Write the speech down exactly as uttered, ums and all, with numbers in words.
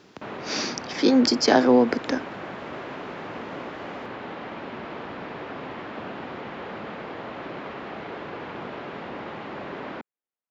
фильм дитя робота